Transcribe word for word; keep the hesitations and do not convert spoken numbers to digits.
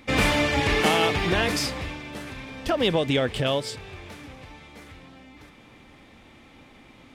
Uh, Max, tell me about the Arkells.